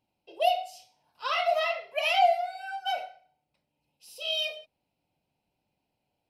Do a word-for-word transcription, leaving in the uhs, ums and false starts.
which on her broom she